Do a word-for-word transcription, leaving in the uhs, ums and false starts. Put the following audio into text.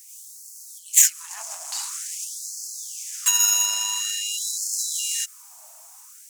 See what happens.